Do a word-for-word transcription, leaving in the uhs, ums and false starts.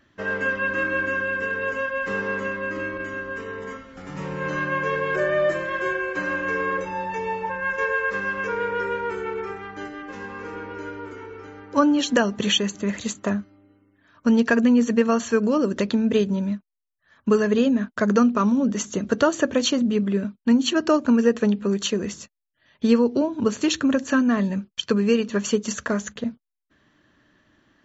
Он не ждал пришествия Христа. Он никогда не забивал свою голову такими бреднями. Было время, когда он по молодости пытался прочесть Библию, но ничего толком из этого не получилось. Его ум был слишком рациональным, чтобы верить во все эти сказки.